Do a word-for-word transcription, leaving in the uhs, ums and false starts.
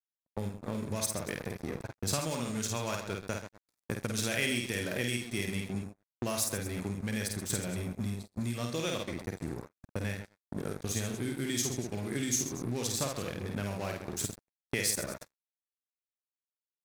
on, on vastaavia tekijöitä. Ja samoin on myös havaittu, että, että tämmöisillä eliiteillä, eliittien niin kuin lasten niin kuin menestyksellä, niin, niin niillä on todella pitkät juuret. Ne tosiaan yli sukupolvi, yli vuosisatojen niin nämä vaikutukset kestävät.